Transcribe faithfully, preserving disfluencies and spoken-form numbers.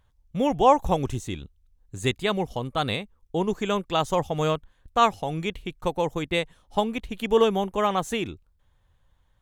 মোৰ বৰ খং উঠিছিল যেতিয়া মোৰ সন্তানে অনুশীলন ক্লাছৰ সময়ত তাৰ সংগীত শিক্ষকৰ সৈতে সংগীত শিকিবলৈ মন কৰা নাছিল।